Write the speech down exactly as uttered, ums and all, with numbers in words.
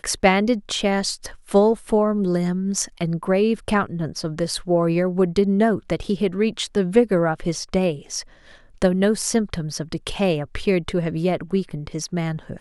Expanded chest, full-formed limbs, and grave countenance of this warrior would denote that he had reached the vigor of his days, though no symptoms of decay appeared to have yet weakened his manhood.